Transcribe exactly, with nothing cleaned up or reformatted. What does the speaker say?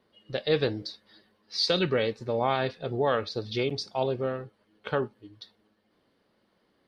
The event celebrates the life and works of James Oliver Curwood.